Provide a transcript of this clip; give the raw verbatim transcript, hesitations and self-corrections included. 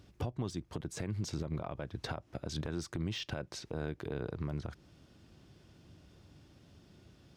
Popmusikproduzenten zusammengearbeitet habe, also der das gemischt hat, äh, man sagt